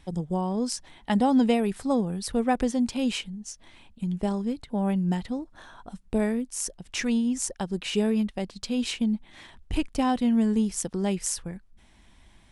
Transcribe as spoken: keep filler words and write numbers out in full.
On the walls and on the very floors were representations, in velvet or in metal, of birds, of trees, of luxuriant vegetation, picked out in reliefs of lacework.